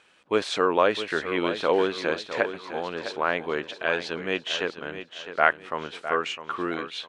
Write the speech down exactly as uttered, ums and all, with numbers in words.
With Sir Leicester, he was always as technical in his language as a midshipman back from his first cruise.